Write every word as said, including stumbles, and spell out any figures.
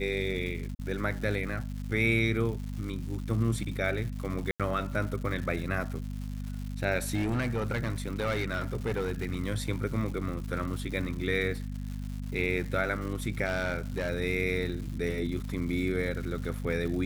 eh, del Magdalena, pero mis gustos musicales como que no van tanto con el vallenato. O sea, sí una que otra canción de vallenato, pero desde niño siempre como que me gustó la música en inglés, eh, toda la música de Adele, de Justin Bieber, lo que fue de